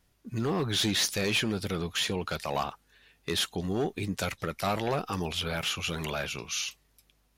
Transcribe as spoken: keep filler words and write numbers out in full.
No existeix una traducció al català; és comú interpretar-la amb els versos anglesos.